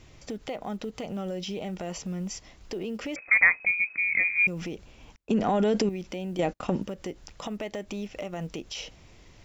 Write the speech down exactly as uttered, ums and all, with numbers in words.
to tap onto technology investments to increase innovate in order to retain their competi- competitive advantage.